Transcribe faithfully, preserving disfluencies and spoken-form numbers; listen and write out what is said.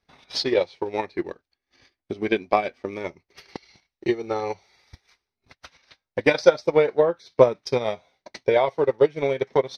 see us for warranty work, because we didn't buy it from them. Even though, I guess that's the way it works, but uh, they offered originally to put us